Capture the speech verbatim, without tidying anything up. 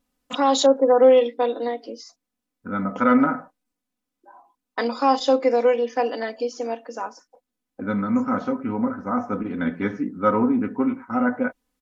النخاع الشوكي ضروري للفعل الانعكاسي. إذا قرأنا النخاع الشوكي ضروري للفعل الانعكاسي مركز عصبي. إذا النخاع الشوكي هو مركز عصبي انعكاسي ضروري لكل حركة